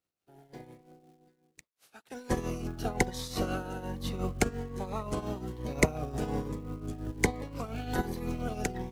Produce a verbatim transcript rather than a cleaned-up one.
I can lay down beside you all down when nothing really